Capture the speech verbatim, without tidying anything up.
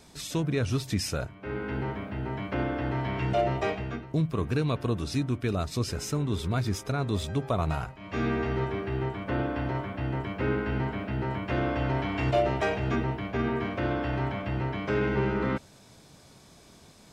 sobre a justiça. Um programa produzido pela Associação dos Magistrados do Paraná.